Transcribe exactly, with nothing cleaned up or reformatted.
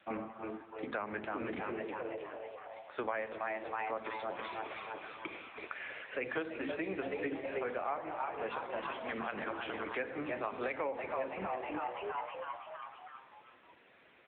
die damit, damit, soweit Gottes Sei köstlich singen, das klingt heute Abend, vielleicht jemand hat schon gegessen, nach lecker.